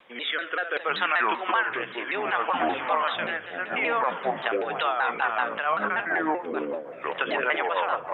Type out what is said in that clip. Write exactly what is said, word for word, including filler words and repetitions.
Misión trato de personas que Tucumán recibió una forma de información en ese sentido, se ha puesto a, a, a trabajar. Esto es el año pasado.